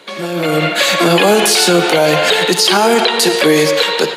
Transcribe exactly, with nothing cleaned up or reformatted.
My room, my world's so bright, it's hard to breathe, but